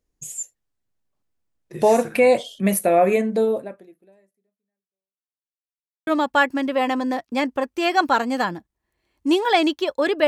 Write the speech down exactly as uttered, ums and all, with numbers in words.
porque me estaba viendo la película de room apartment വേണമെന്ന് ഞാൻ പ്രത്യേകം പറഞ്ഞതാണ്. നിങ്ങൾ എനിക്ക് ഒരു